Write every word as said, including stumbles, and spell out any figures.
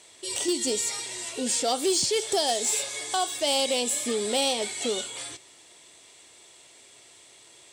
que diz: os Jovens Titãs, oferecimento.